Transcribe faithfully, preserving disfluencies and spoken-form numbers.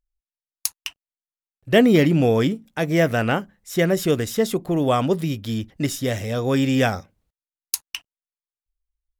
Daniel Moi agĩathana, ciana ciothe cia cukuru wa mũthingi nĩ ciaheagwo iria.